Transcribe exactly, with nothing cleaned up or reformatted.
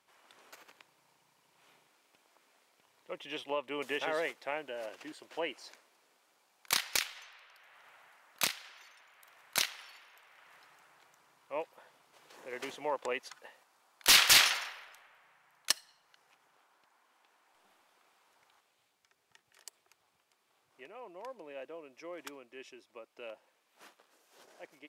Don't you just love doing dishes? All right, time to do some plates. Oh, better do some more plates. You know, normally I don't enjoy doing dishes, but uh, I can get